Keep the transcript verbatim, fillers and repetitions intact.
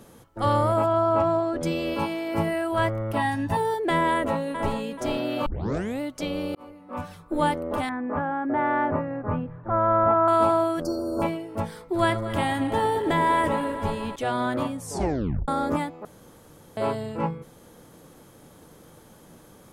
Oh dear, what can the matter be, dear, dear? What can the matter be? Oh dear, what can the matter be? Johnny's song at the fair.